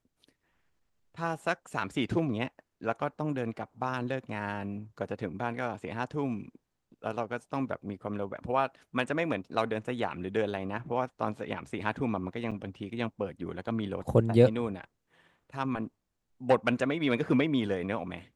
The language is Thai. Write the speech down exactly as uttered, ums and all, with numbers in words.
ถ้าสักสามสี่ทุ่มเงี้ยแล้วก็ต้องเดินกลับบ้านเลิกงานก่อนจะถึงบ้านก็สี่ห้าทุ่มแล้วเราก็ต้องแบบมีความเร็วแบบเพราะว่ามันจะไม่เหมือนเราเดินสยามหรือเดินอะไรนะเพราะว่าตอนสยามสี่ห้าทุ่มอะมันก็ยังบางทีก็ยังเปิดอยู่แล้วก็มีรถคนแต่เยอะที่นู่นอ่ะถ้ามันบทมันจะไม่มีมันก็คือไม่มีเลยเนอะออกไหม